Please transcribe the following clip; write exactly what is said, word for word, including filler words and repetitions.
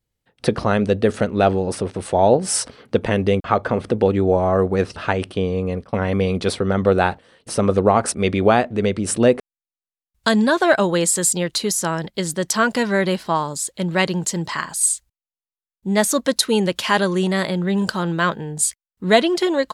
to climb the different levels of the falls, depending how comfortable you are with hiking and climbing. Just remember that some of the rocks may be wet, they may be slick. Another oasis near Tucson is the Tanque Verde Falls in Redington Pass. Nestled between the Catalina and Rincon Mountains, Redington requires